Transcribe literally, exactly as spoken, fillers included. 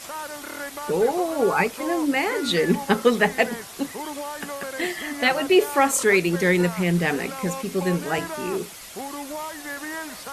Oh, I can imagine how that that would be frustrating during the pandemic because people didn't like you.